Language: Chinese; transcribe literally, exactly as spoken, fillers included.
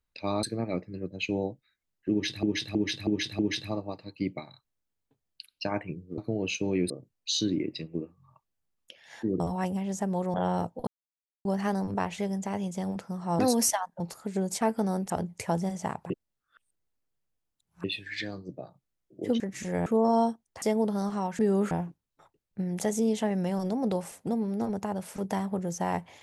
他跟他聊天的时候，他说，如果是他，如果是他，如果是他，如果是他，如果是他的话，他可以把家庭和跟我说有事业兼顾的很好。是的，的话，应该是在某种呃，我如果他能把事业跟家庭兼顾得很好，那我想的特质，其他可能条条件下吧，也许是这样子吧。我就是指说他兼顾的很好，是比如说，嗯，在经济上面没有那么多负那么那么大的负担，或者在